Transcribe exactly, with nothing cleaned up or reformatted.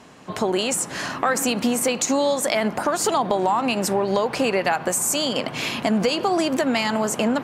Police, R C M P say tools and personal belongings were located at the scene, and they believe the man was in the